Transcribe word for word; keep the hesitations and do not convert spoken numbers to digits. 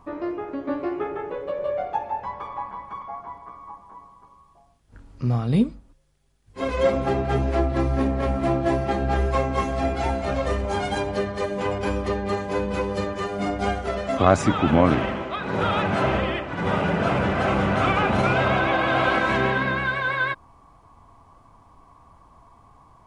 Molim? Klasiku, molim.